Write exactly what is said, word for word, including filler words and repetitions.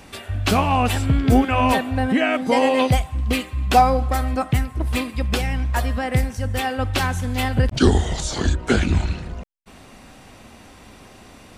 dos, uno, tiempo. Go cuando entro fluyo bien, a diferencia de lo que hacen el resto. Yo soy Venom.